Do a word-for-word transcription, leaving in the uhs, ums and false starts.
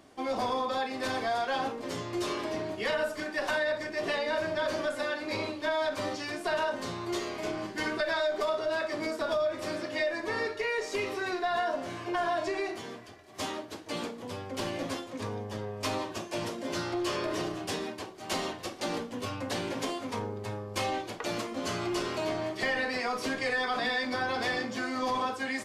頬張りながら安くて早くて手軽なうまさにみんな夢中さ疑うことなくむさぼり続ける無機質な味テレビをつければ年がら年中お祭り